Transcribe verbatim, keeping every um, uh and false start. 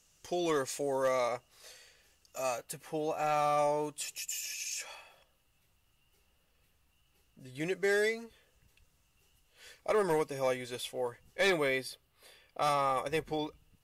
puller for uh, uh, to pull out the unit bearing. I don't remember what the hell I use this for. Anyways, uh, I think pull